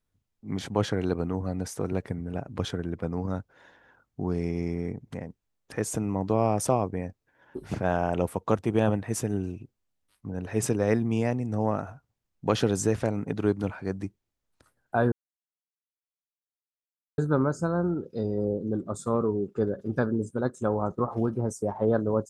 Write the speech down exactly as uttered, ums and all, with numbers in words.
مش بشر اللي بنوها، الناس تقول لك ان لا بشر اللي بنوها، ويعني تحس ان الموضوع صعب يعني. فلو فكرت بيها من حيث ال... من الحيث العلمي، يعني ان هو بشر ازاي فعلا قدروا يبنوا الحاجات دي. ايوه. بالنسبه مثلا آه، للاثار وكده، انت بالنسبه لك لو هتروح وجهه سياحيه اللي هو